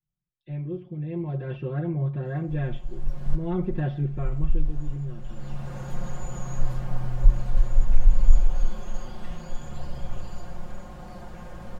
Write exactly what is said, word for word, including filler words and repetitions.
امروز خونه مادر شوهر محترم جشن بود. ما هم که تشریف فرما شده بودیم ناچار.